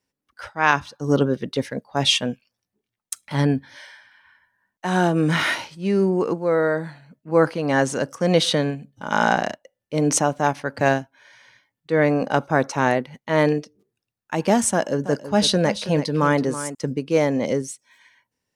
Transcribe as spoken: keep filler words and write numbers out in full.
craft a little bit of a different question. And um, you were working as a clinician uh, in South Africa during apartheid. And I guess uh, the, uh, question the question that came that to came mind to is mind. to begin is,